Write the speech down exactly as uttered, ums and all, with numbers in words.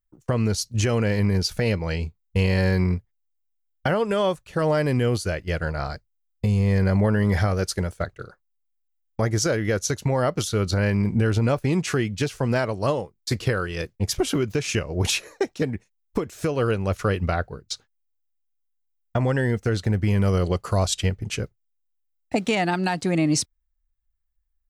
from this Jonah and his family. And I don't know if Carolina knows that yet or not. And I'm wondering how that's going to affect her. Like I said, we got six more episodes and there's enough intrigue just from that alone to carry it, especially with this show, which can put filler in left, right, and backwards. I'm wondering if there's going to be another lacrosse championship. Again, I'm not doing any. Sp-